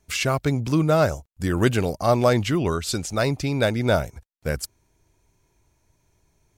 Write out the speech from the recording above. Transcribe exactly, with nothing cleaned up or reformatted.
shopping Blue Nile, the original online jeweler since nineteen ninety-nine. That's